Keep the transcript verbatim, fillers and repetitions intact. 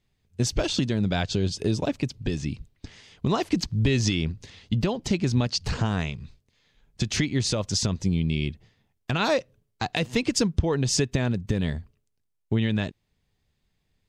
especially during The Bachelor, is, is life gets busy. When life gets busy, you don't take as much time to treat yourself to something you need. And I, I think it's important to sit down at dinner when you're in that